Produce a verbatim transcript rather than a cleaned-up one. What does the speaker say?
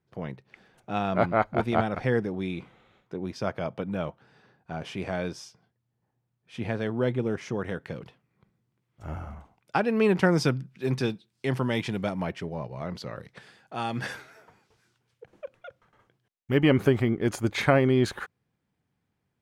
point um, with the amount of hair that we that we suck up. But no, uh, she has she has a regular short hair coat. Oh. I didn't mean to turn this into information about my Chihuahua. I'm sorry. Um, Maybe I'm thinking it's the Chinese